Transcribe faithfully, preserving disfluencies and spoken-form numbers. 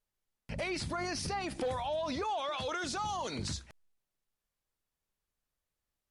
Ace Spray is safe for all your odor zones.